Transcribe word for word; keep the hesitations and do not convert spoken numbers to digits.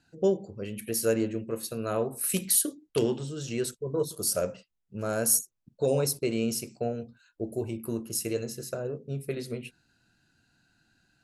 pouco. A gente precisaria de um profissional fixo todos os dias conosco, sabe? Mas com a experiência e com o currículo que seria necessário, infelizmente